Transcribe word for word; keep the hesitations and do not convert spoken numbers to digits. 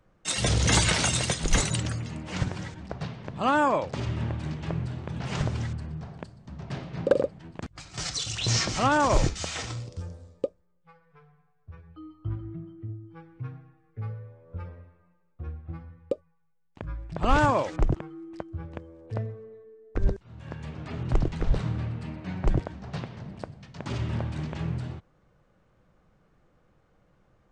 Hello? Hello? Hello?